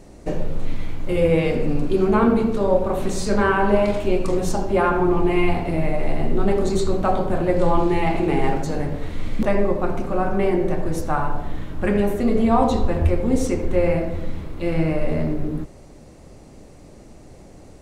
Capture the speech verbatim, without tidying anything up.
Eh, in un ambito professionale che, come sappiamo, non è, eh, non è così scontato per le donne emergere. Tengo particolarmente a questa premiazione di oggi perché voi siete eh,